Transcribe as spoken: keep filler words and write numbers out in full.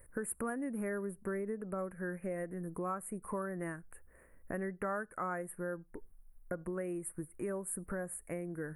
Her splendid hair was braided about her head in a glossy coronet, and her dark eyes were ablaze with ill-suppressed anger.